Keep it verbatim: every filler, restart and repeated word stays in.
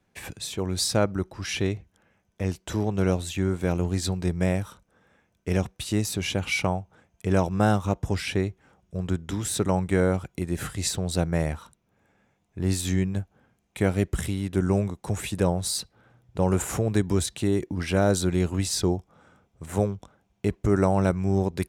Sur le sable couché, elles tournent leurs yeux vers l'horizon des mers, et leurs pieds se cherchant et leurs mains rapprochées ont de douces langueurs et des frissons amers. Les unes, cœur épris de longues confidences, dans le fond des bosquets où jasent les ruisseaux, vont, épelant l'amour des